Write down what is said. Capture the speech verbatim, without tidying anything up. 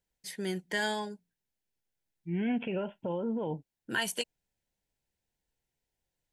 de pimentão, Hum, que gostoso. mas tem